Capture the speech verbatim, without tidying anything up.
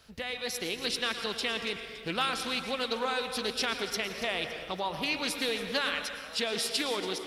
Davis, the English national champion, who last week won on the road to the Trafford ten K, and while he was doing that, Joe Stewart was